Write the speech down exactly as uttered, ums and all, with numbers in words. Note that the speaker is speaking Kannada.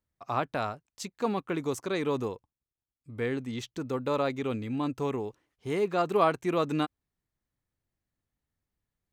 ಆಟ ಚಿಕ್ಕ ಮಕ್ಕಳಿಗೋಸ್ಕರ ಇರೋದು. ಬೆಳ್ದ್ ಇಷ್ಟ್ ದೊಡ್ಡೋರಾಗಿರೋ ನಿಮ್ಮಂಥೋರು ಹೇಗಾದ್ರೂ ಆಡ್ತೀರೋ ಅದ್ನ?!